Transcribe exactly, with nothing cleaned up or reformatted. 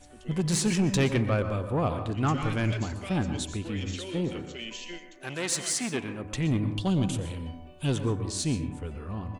But the decision taken by Bavois did not prevent my friends speaking in his favor, and they succeeded in obtaining employment for him, as will be seen further on.